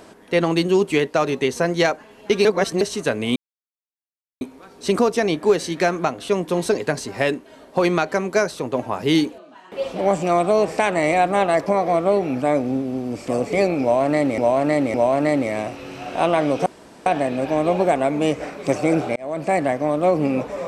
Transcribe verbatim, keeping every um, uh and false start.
电动林儒爵投入第三页，已经完成了四十年，辛苦遮尔久的时间，梦想总算会当实现，互因嘛感觉相当欢喜。我想说，等下啊，咱来看看都唔知有小心无安尼尔，无安尼尔，无安尼尔，啊，咱就等下就讲都不甲咱买小心些，阮太太讲都。